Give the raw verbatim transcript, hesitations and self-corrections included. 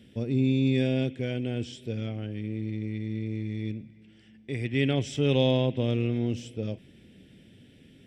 وإياك نستعين اهدنا الصراط المستقيم